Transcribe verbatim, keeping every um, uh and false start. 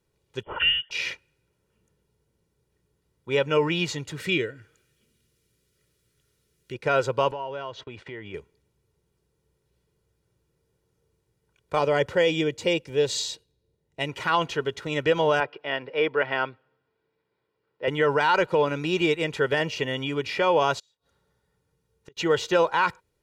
the church, we have no reason to fear, because above all else we fear you. Father, I pray you would take this encounter between Abimelech and Abraham and your radical and immediate intervention, and you would show us that you are still active